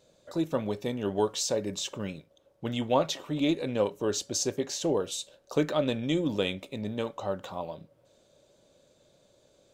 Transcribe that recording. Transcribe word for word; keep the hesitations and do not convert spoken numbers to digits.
directly from within your Works Cited screen. When you want to create a note for a specific source, click on the New link in the Note Card column.